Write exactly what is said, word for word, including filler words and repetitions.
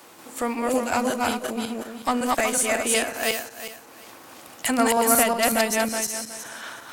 from all the other people on the face of the earth. And the Lord said, "Moses,